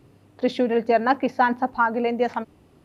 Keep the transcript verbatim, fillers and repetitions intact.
തൃശൂരിൽ ചേർന്ന കിസാൻ സഭ അഖിലേന്ത്യാ